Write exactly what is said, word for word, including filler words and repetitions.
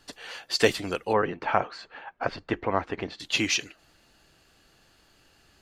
stating that Orient House as a diplomatic institution.